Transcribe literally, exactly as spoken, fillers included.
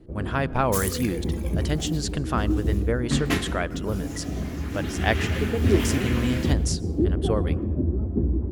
When high power is used, attention is confined within very circumscribed limits, but its action is exceedingly intense and absorbing.